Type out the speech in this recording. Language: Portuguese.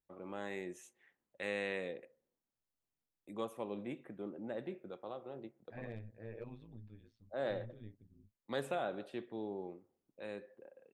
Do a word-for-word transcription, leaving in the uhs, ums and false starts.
mas é, igual você falou, líquido, né? É líquido a palavra? Não é líquido a palavra. É, é, eu uso muito isso. É muito É, líquido. mas sabe, tipo, é,